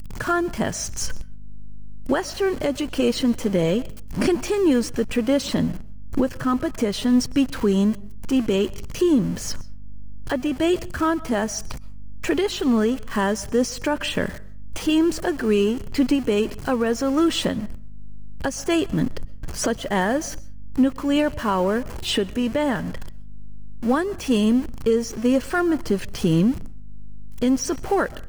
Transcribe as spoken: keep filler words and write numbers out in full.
Contests. Western education today continues the tradition with competitions between debate teams. A debate contest traditionally has this structure. Teams agree to debate a resolution, a statement such as nuclear power should be banned. One team is the affirmative team in support